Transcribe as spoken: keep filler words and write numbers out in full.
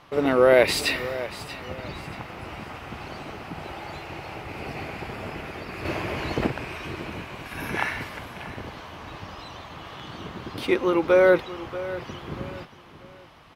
Having a rest. Cute little bird.